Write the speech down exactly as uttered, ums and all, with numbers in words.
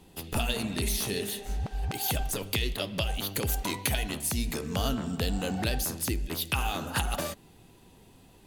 Peinlich shit. Ich hab zwar Geld, aber ich kauf dir keine Ziege, Mann, denn dann bleibst du ziemlich arm. Ha.